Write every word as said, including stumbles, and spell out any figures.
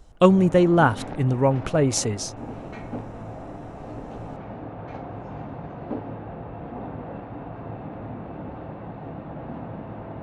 only they laughed in the wrong places.